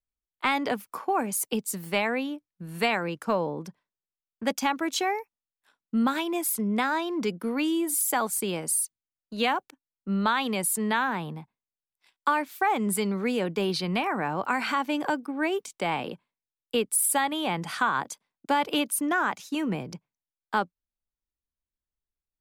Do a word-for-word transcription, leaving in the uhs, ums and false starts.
And of course, it's very, very cold. The temperature? Minus nine degrees Celsius. Yep, minus nine. Our friends in Rio de Janeiro are having a great day. It's sunny and hot, but it's not humid. A